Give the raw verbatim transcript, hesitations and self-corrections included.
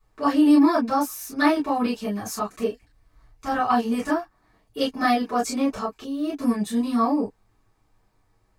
पहिले म दस माइल पौडी खेल्न सक्थेँ तर अहिले त एक माइलपछि नै थकित हुन्छु नि हौ।